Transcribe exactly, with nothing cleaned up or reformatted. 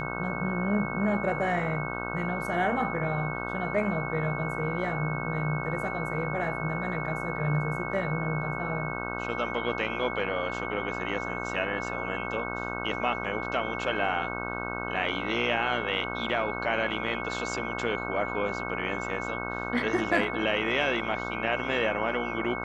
No, no, uno trata de, de no usar armas, pero yo no tengo, pero conseguiría, me interesa conseguir para defenderme en el caso de que lo necesite, uno nunca sabe. Yo tampoco tengo, pero yo creo que sería esencial en ese momento. Y es más, me gusta mucho la, la idea de ir a buscar alimentos. Yo sé mucho de jugar juegos de supervivencia, eso. Entonces la, la idea de imaginarme de armar un grupo